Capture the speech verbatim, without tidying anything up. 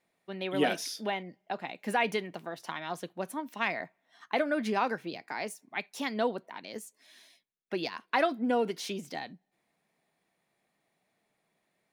When they were yes. like, when, okay, because I didn't the first time. I was like, what's on fire? I don't know geography yet, guys. I can't know what that is. But yeah, I don't know that she's dead.